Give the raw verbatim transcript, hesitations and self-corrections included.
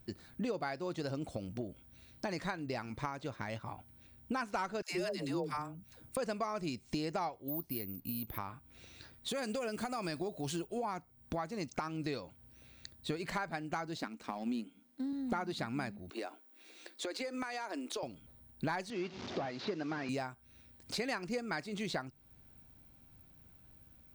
六百多觉得很恐怖，那你看 百分之二 就还好。纳斯达克跌 二点六趴， 费城半导体跌到 五点一趴， 所以很多人看到美国股市，哇，把这里当掉，所以一开盘大家都想逃命，嗯，大家都想卖股票，所以今天卖压很重，来自于短线的卖压。前两天买进去想